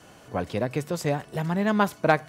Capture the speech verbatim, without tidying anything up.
Cualquiera que esto sea, la manera más práctica